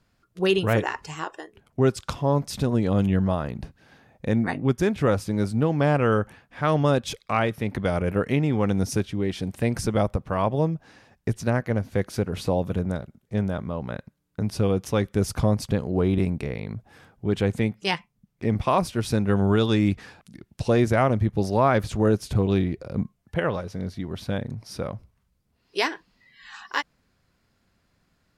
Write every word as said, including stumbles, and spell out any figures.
waiting right. for that to happen. Where it's constantly on your mind. And right. what's interesting is no matter how much I think about it or anyone in the situation thinks about the problem, it's not going to fix it or solve it in that in that moment. And so it's like this constant waiting game, which I think yeah. imposter syndrome really plays out in people's lives where it's totally um, paralyzing, as you were saying. So, yeah. I,